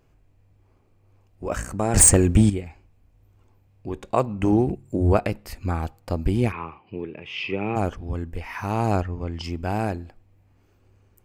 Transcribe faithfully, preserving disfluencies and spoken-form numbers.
واخبار سلبية، وتقضوا وقت مع الطبيعة والاشجار والبحار والجبال.